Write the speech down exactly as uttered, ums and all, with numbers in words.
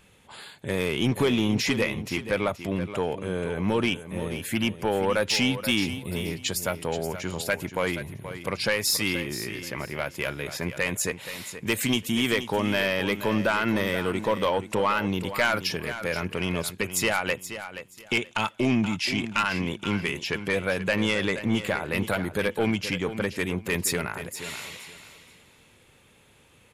Eh, in quegli incidenti per l'appunto eh, morì eh, Filippo Raciti, eh, c'è stato, ci sono stati poi processi, eh, siamo arrivati alle sentenze definitive con eh, le condanne, lo ricordo, a otto anni di carcere per Antonino Speziale e a undici anni invece per Daniele Micale, entrambi per omicidio preterintenzionale.